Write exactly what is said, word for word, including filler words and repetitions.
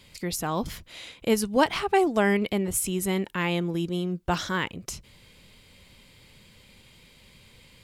yourself is, what have I learned in the season I am leaving behind?